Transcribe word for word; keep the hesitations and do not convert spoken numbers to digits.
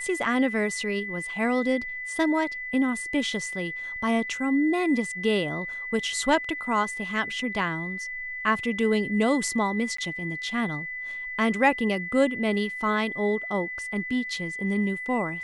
Roxy's anniversary was heralded somewhat inauspiciously by a tremendous gale which swept across the Hampshire Downs after doing no small mischief in the Channel, and wrecking a good many fine old oaks and beeches in the New Forest.